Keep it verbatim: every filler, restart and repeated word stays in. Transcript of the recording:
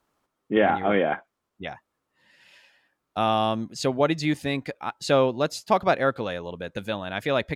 Yeah. Oh yeah. Yeah. Um, so what did you think? So let's talk about Ercole a little bit, the villain. I feel like